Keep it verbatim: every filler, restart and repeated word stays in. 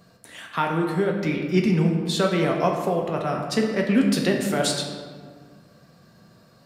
Har du ikke hørt del et endnu, så vil jeg opfordre dig til at lytte til den først.